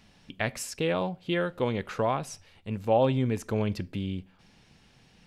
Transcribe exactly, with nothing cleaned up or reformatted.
the X scale here going across, and volume is going to be